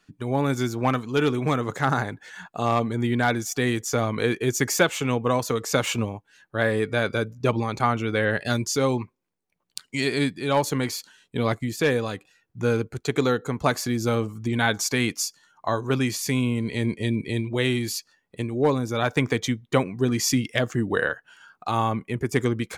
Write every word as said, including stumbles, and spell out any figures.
New Orleans is one of literally one of a kind um, in the United States. Um, it, it's exceptional, but also exceptional, right? That that double entendre there, and so it, it also makes, you know, like you say, like the particular complexities of the United States are really seen in in in ways in New Orleans that I think that you don't really see everywhere. Um, in particular, because